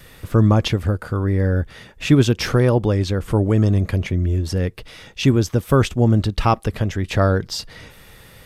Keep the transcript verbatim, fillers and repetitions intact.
For much of her career, she was a trailblazer for women in country music. She was the first woman to top the country charts.